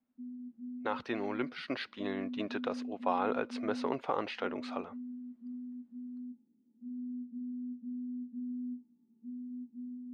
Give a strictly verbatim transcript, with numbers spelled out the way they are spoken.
Nach den Olympischen Spielen diente das Oval als Messe- und Veranstaltungshalle.